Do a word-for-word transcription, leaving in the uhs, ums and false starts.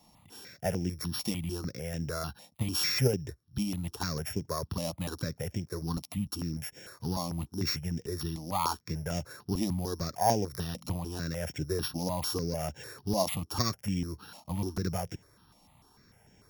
at Allegiant Stadium, and uh, they should be in the college football playoff. Matter of fact, I think they're one of two teams, along with Michigan, is a lock, and uh, we'll hear more about all of that going on after this. We'll also uh, we'll also talk to you a little bit about the